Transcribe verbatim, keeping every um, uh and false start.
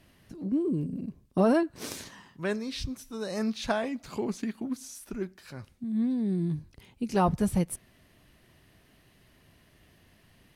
Uh, oder? Wann ist denn der Entscheid gekommen, sich auszudrücken? Mm, ich glaube, das hat